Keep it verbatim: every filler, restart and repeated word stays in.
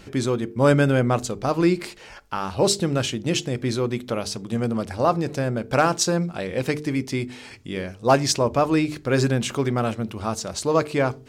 epizóde. Moje meno je Marcel Pavlík a hosťom našej dnešnej epizódy, ktorá sa bude venovať hlavne téme práce a jej efektivity, je Ladislav Pavlík, prezident školy manažmentu há cé á Slovakia.